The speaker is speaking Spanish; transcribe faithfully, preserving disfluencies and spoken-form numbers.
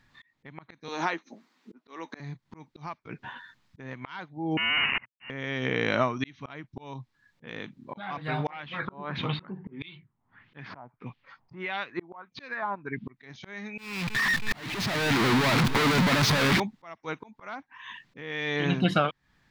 es más que todo es iPhone, todo lo que es productos Apple, desde MacBook, eh, audífonos, iPod, eh, claro, Apple ya, Watch, por, todo eso. eso Exacto. Y a, igual che de Android, porque eso es hay que saberlo igual, para saber para poder comparar. Eh, Tienes que saber